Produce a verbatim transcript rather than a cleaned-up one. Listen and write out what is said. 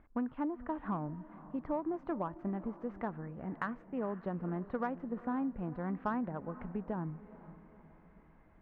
When Kenneth got home, he told Mister Watson of his discovery and asked the old gentleman to write to the sign painter and find out what could be done.